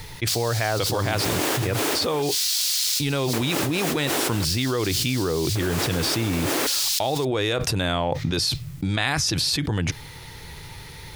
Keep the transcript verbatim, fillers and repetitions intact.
Before Haslam. Before Haslam. Yep. So, you know, we, we went from zero to hero here in Tennessee all the way up to now this massive super majority